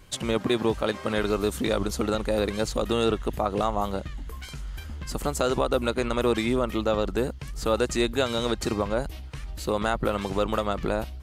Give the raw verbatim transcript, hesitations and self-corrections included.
நம்ம எப்படி bro collect பண்ணி எடுக்கிறது ஃப்ரீ அப்படின்னு சொல்லிட்டு தான் கேட்குறீங்க. ஸோ அதுவும் இருக்குது, பார்க்கலாம் வாங்க. ஸோ ஃப்ரெண்ட்ஸ் அது பார்த்தோம் அப்படின்னாக்கா இந்த மாதிரி ஒரு ஈவெண்ட்டில் தான் வருது. ஸோ அதாச்சும் எக்கு அங்கங்கே வச்சுருப்பாங்க. ஸோ மேப்பில் நமக்கு பர்முடா மேப்பில்